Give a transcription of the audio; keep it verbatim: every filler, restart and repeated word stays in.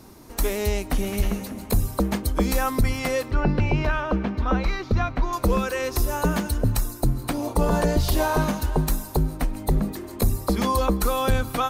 peke. Iambie dunia maisha kuboresha, kuboresha. Tuokoe